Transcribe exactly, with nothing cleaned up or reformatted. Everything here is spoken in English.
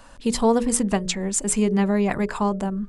He told of his adventures as he had never yet recalled them.